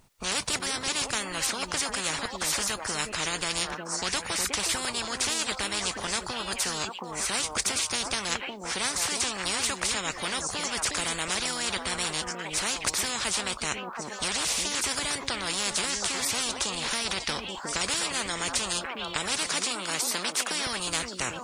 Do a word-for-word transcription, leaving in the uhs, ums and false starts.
ネイティブアメリカンのソーク族やホックス族は体に施す化粧に用いるためにこの鉱物を採掘していたが、フランス人入植者はこの鉱物から鉛を得るために採掘を始めた。ユリシーズ・グラントの家じゅうきゅうせいきに入ると、ガディーナの町にアメリカ人が住み着くようになった。